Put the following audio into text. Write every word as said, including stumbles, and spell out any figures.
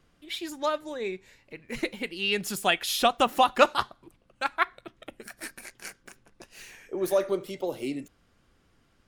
she's lovely. And, and Ian's just like, shut the fuck up. It was like when people hated